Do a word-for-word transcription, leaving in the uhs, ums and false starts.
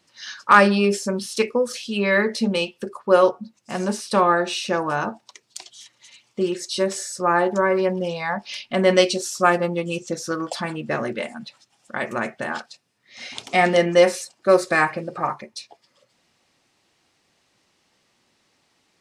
I used some stickles here to make the quilt and the stars show up. These just slide right in there, and then they just slide underneath this little tiny belly band, right like that. And then this goes back in the pocket.